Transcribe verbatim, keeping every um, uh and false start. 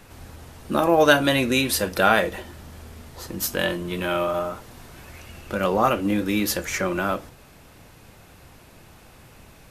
not all that many leaves have died since then, you know, uh, but a lot of new leaves have shown up.